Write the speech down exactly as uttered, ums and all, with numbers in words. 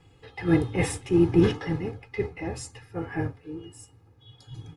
to an S T D clinic to test for herpes.